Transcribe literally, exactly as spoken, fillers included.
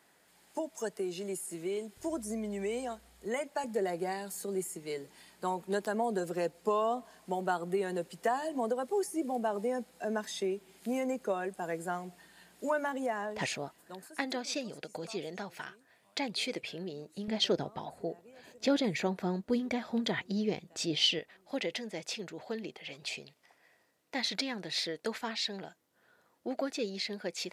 pour protéger les civils, pour diminuer l'impact de la guerre sur les civils. Donc, notamment, on ne devrait pas bombarder un hôpital, mais on ne devrait pas aussi bombarder un, un marché, ni une école, par exemple, ou un mariage. 他说，按照现有的国际人道法，战区的平民应该受到保护，交战双方不应该轰炸医院、集市或者正在庆祝婚礼的人群。但是这样的事都发生了，无国界医生和其